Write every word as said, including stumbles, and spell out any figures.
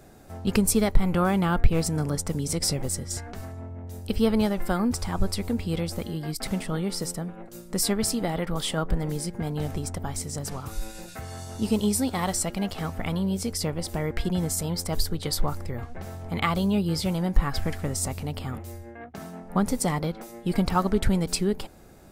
You can see that Pandora now appears in the list of music services. If you have any other phones, tablets, or computers that you use to control your system, the service you've added will show up in the music menu of these devices as well. You can easily add a second account for any music service by repeating the same steps we just walked through, and adding your username and password for the second account. Once it's added, you can toggle between the two accounts